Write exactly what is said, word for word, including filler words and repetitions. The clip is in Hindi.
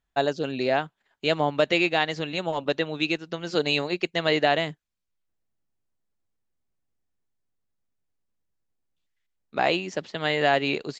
वाला सुन लिया, या मोहब्बतें के गाने सुन लिए, मोहब्बतें मूवी के तो तुमने सुने ही होंगे, कितने मजेदार हैं। भाई सबसे मजेदार ही उसी